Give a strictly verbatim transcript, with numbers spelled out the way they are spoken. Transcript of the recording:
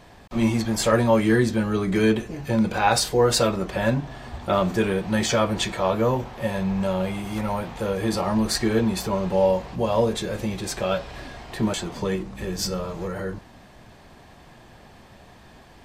I mean, he's been starting all year. He's been really good yeah. in the past for us out of the pen. Um, did a nice job in Chicago, and uh, he, you know the, his arm looks good, and he's throwing the ball well. It, I think he just got too much of the plate, is uh, what I heard.